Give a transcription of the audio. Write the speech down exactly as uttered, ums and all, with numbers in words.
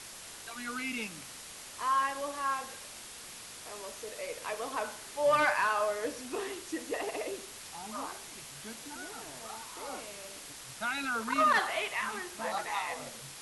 Tell me a reading. I will have, I almost said eight. I will have four hours by today. All right. Good job. Yeah, Tyler, read it. I will have eight hours by today.